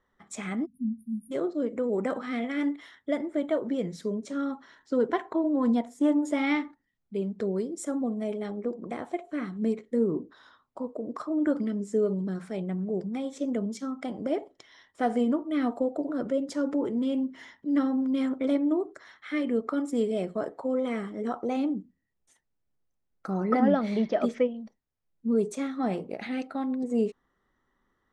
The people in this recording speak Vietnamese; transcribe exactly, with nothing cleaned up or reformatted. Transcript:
Chán, giễu rồi đổ đậu Hà Lan lẫn với đậu biển xuống cho, rồi bắt cô ngồi nhặt riêng ra. Đến tối, sau một ngày làm lụng đã vất vả mệt lử, cô cũng không được nằm giường mà phải nằm ngủ ngay trên đống tro cạnh bếp. Và vì lúc nào cô cũng ở bên tro bụi nên nom neo lem nuốt, hai đứa con dì ghẻ gọi cô là Lọ Lem. Có Có lần lần đi chợ đi phiên, người cha hỏi hai con gì